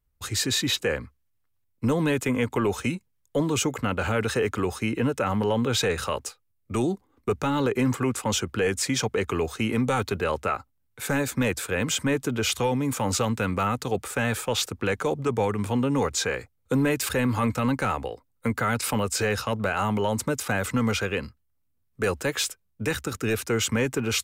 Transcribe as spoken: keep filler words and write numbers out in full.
systeem. Nulmeting ecologie, onderzoek naar de huidige ecologie in het Amellander zeegat. Doel: bepalen invloed van suppleties op ecologie in buitendelta. Vijf meetframes meten de stroming van zand en water op vijf vaste plekken op de bodem van de Noordzee. Een meetframe hangt aan een kabel. Een kaart van het zeegat bij Ameland met vijf nummers erin. Beeldtekst: dertig drifters meten de